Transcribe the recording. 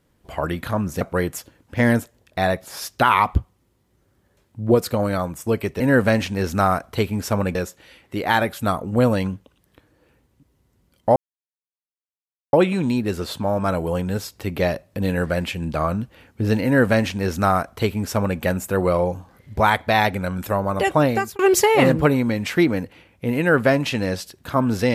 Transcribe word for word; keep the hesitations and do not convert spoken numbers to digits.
Party comes, separates, parents, addicts, stop. What's going on? Let's look at the intervention is not taking someone to this. The addict's not willing. All, all you need is a small amount of willingness to get an intervention done. Because an intervention is not taking someone against their will, black bagging them and throwing them on a that, plane. That's what I'm saying. And then putting them in treatment. An interventionist comes in.